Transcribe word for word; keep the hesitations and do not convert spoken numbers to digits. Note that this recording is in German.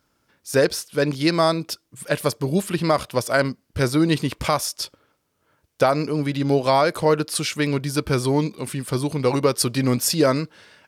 selbst wenn jemand etwas beruflich macht, was einem persönlich nicht passt, dann irgendwie die Moralkeule zu schwingen und diese Person irgendwie versuchen, darüber zu denunzieren,